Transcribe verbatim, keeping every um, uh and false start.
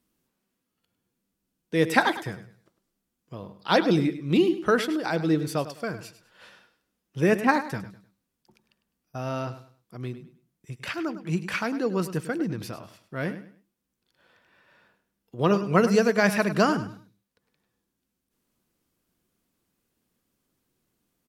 They attacked him. Well, I believe, me personally, I believe in self-defense. They attacked him. Uh, I mean, he kind of he kind of was defending himself, right? One of one of the other guys had a gun.